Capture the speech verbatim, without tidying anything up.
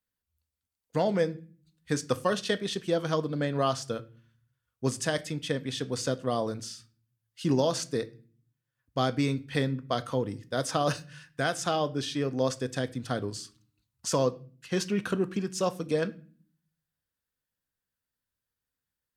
Roman, his the first championship he ever held in the main roster was a tag team championship with Seth Rollins. He lost it by being pinned by Cody. That's how that's how the Shield lost their tag team titles. So history could repeat itself again.